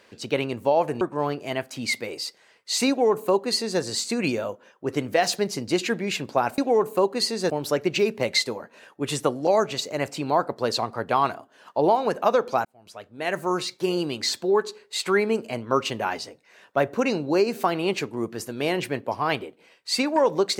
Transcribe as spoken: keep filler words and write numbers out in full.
to getting involved in the growing N F T space. SeaWorld focuses as a studio with investments in distribution platforms. SeaWorld focuses at platforms like the JPEG Store, which is the largest N F T marketplace on Cardano, along with other platforms like metaverse, gaming, sports, streaming, and merchandising. By putting Wave Financial Group as the management behind it, SeaWorld looks to